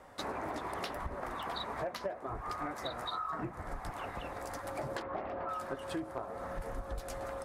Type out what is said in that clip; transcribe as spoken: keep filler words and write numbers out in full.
That's that, Mark. That's that. That's too far.